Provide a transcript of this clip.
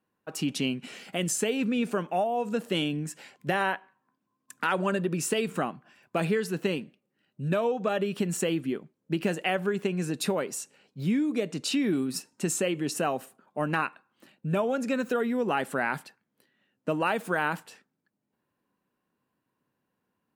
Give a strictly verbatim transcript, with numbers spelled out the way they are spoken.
teaching and save me from all of the things that I wanted to be saved from. But here's the thing. Nobody can save you because everything is a choice. You get to choose to save yourself or not. No one's going to throw you a life raft. The life raft